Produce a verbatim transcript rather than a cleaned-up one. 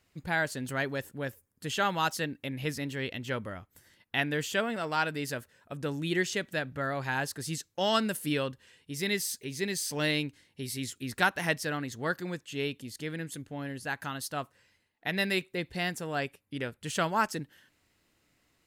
comparisons, right, with, with Deshaun Watson and his injury and Joe Burrow. And they're showing a lot of these of, of the leadership that Burrow has because he's on the field. He's in his he's in his sling. He's he's he's got the headset on. He's working with Jake. He's giving him some pointers, that kind of stuff. And then they, they pan to, like, you know, Deshaun Watson.